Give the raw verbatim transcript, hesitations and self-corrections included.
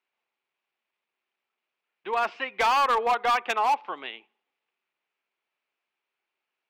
Do I seek God or what God can offer me?